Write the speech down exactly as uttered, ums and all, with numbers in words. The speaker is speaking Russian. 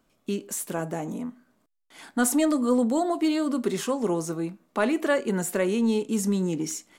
и страданиям. На смену голубому периоду пришел розовый. Палитра и настроение изменились.